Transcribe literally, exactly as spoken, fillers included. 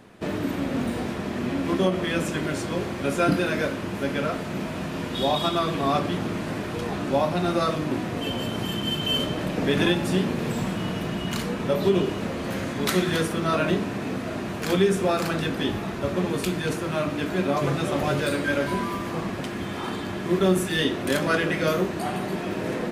two town PS లిమిట్స్లో ప్రశాంతి నగర్ దగ్గర వాహనాలను ఆపి వాహనదారులను బెదిరించి డబ్బులు వసూలు చేస్తున్నారని, పోలీస్ వారమని చెప్పి డబ్బులు వసూలు చేస్తున్నారని చెప్పి రాబడిన సమాచారం మేరకు టూటోన్ సిఐ వేమారెడ్డి గారు